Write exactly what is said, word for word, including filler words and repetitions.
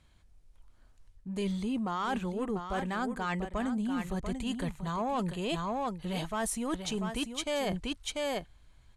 દિલ્હીમાં રોડ ઉપરના ગાંડપણની વધતી ઘટનાઓ અંગે રહેવાસીઓ ચિંતિત છે.